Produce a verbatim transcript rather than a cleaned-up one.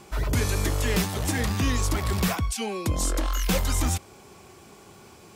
Been in the game for ten years making rap tunes. Ever since